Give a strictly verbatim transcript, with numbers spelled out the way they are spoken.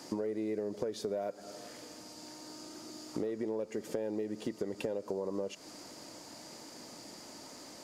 radiator in place of that. Maybe an electric fan, maybe keep the mechanical one, I'm not sure.